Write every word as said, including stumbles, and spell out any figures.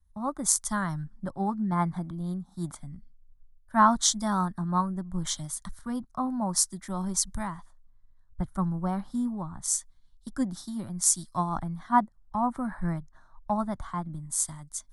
All this time the old man had lain hidden, crouched down among the bushes, afraid almost to draw his breath. But from where he was, he could hear and see all, and had overheard all that had been said.